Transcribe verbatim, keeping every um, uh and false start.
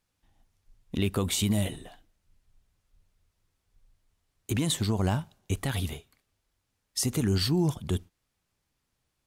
Les coccinelles. Eh bien, ce jour-là est arrivé. C'était le jour de